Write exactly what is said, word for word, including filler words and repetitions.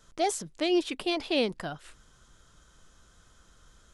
There's some things you can't handcuff.